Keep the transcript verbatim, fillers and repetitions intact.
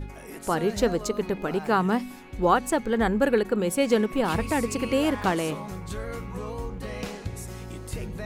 பரீட்சை வச்சுக்கிட்டு படிக்காம வாட்ஸ்அப்ல நண்பர்களுக்கு மெசேஜ் அனுப்பி அரட்டை அடிச்சுக்கிட்டே இருக்காளே.